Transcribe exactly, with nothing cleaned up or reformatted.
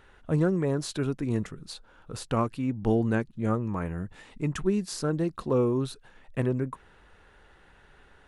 A young man stood at the entrance, a stocky, bull-necked young miner, in tweed Sunday clothes and in a